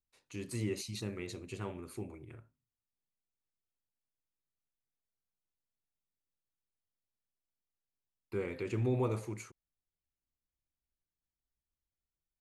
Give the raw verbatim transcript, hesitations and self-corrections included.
就是自己的牺牲没什么，就像我们的父母一样。对对，就默默的付出。